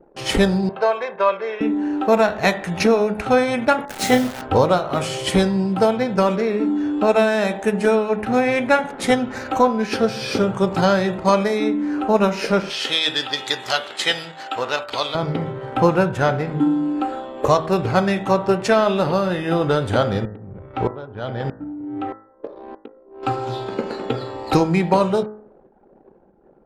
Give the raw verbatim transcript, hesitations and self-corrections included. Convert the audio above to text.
আসছেন দলে দলে ওরা একজোট হয়ে ডাকছেন, ওরা আসছেন দলে দলে ওরা একজোট হয়ে ডাকছেন। কোন শস্য কোথায় ফলে ওরা শস্যের দিকে থাকছেন, ওরা ফলান ওরা জানেন, কত ধানে কত চাল হয় ওরা জানেন, ওরা জানেন। তুমি বলো